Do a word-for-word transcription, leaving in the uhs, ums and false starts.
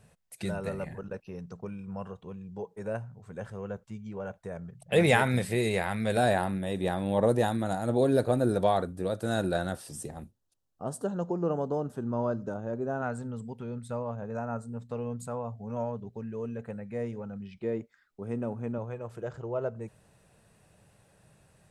لا جدا لا لا، يعني. بقول لك ايه، انت كل مره تقول لي البق ده وفي الاخر ولا بتيجي ولا بتعمل، انا عيب يا زهقت عم، في منك. ايه يا عم؟ لا يا عم، عيب يا عم، المره دي يا عم، انا انا بقول لك انا اللي بعرض دلوقتي، انا اللي هنفذ يا عم. اصل احنا كل رمضان في الموال ده يا جدعان، عايزين نظبطه يوم سوا يا جدعان، عايزين نفطروا يوم سوا ونقعد، وكل يقول لك انا جاي وانا مش جاي، وهنا وهنا وهنا، وفي الاخر ولا بنك.